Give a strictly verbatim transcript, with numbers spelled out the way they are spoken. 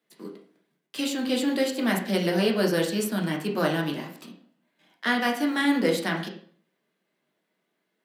بود. کشون کشون داشتیم از پله های بازارچه سنتی بالا می رفتیم. البته من داشتم که